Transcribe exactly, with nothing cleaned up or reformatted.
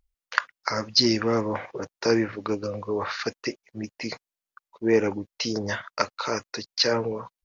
ababyeyi babo batabivugaga ngo bafate imiti kubera gutinya akato cyangwa